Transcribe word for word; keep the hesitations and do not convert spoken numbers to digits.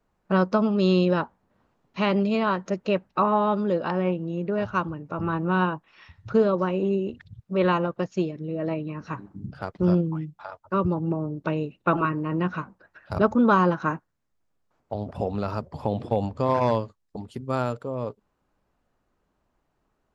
เราต้องมีแบบแผนที่เราจะเก็บออมหรืออะไรอย่างนี้ด้วยค่ะเหมือนประมาณว่าเพื่อไว้เวลาเราเกษียณหรืออะไรเงี้ยค่ะครับครับอืมภาพก็มองมองไปประมาณนั้นนะคะแล้วคุณครับวาล่ะคะของผมเหรอครับของผมก็ผมคิดว่าก็